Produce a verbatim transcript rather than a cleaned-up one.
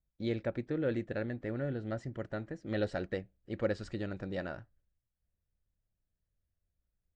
Y el capítulo, literalmente uno de los más importantes, me lo salté. Y por eso es que yo no entendía nada.